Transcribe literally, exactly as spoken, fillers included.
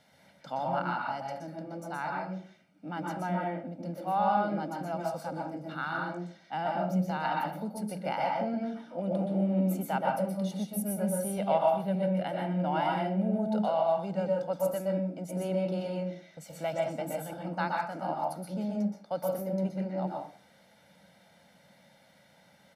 Traumaarbeit, könnte man sagen. Manchmal mit den Frauen, manchmal auch sogar mit den Paaren, äh, um sie da einfach gut zu begleiten und um sie dabei zu unterstützen, dass sie auch wieder mit einem neuen Mut auch wieder trotzdem ins Leben gehen, dass sie vielleicht einen besseren Kontakt dann auch zum Kind trotzdem entwickeln. Auch